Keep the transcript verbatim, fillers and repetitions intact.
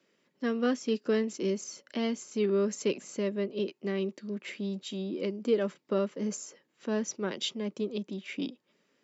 Number sequence IS S Zero six seven eight nine two three G and Date of birth IS First March nineteen eighty three